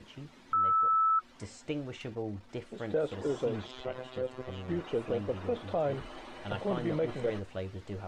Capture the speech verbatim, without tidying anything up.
and they've got distinguishable different sort of huge textures. Huge, like the first time and I find that all three of the flavours do have